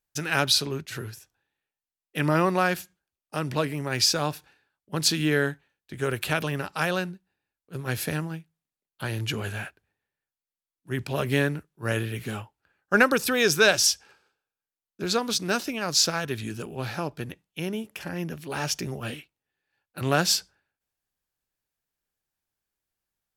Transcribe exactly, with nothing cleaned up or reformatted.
It's an absolute truth. In my own life, unplugging myself once a year to go to Catalina Island with my family, I enjoy that. Replug in, ready to go. Or number three is this. There's almost nothing outside of you that will help in any kind of lasting way unless